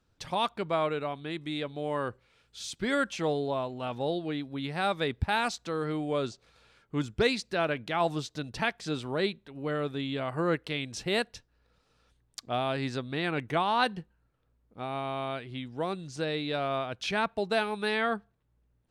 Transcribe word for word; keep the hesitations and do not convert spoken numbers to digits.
talk about it on maybe a more spiritual uh, level. We we have a pastor who was who's based out of Galveston, Texas, right where the uh, hurricanes hit. Uh, he's a man of God. Uh, he runs a uh, a chapel down there.